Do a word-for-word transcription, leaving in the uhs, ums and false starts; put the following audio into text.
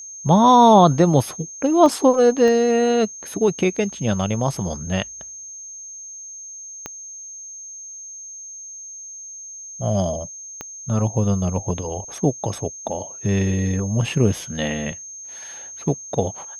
まあ、でもそれはそれで、すごい経験値にはなりますもんね。ああ、なるほど、なるほど。そっか、そっか。ええ、面白いですね。そっか。